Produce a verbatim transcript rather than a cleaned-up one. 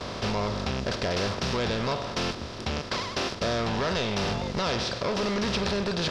Maar even kijken. Hoe heet het map? Uh, running. Nice. Over een minuutje begint het, dus